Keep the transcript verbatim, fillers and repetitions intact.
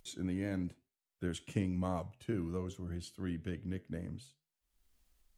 in the end, there's King Mob too. Those were his three big nicknames.